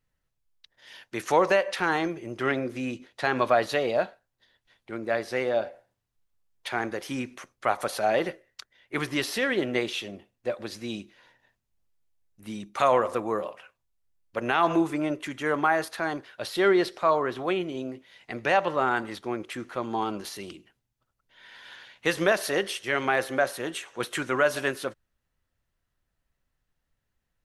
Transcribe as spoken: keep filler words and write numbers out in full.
Before that time, and during the time of Isaiah, during the Isaiah time that he prophesied, it was the Assyrian nation that was the, the power of the world. But now moving into Jeremiah's time, Assyria's power is waning and Babylon is going to come on the scene. His message, Jeremiah's message, was to the residents of